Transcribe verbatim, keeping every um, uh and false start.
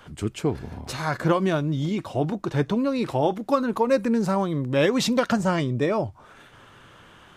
안 좋죠. 자, 그러면 이 거부 대통령이 거부권을 꺼내드는 상황이 매우 심각한 상황인데요.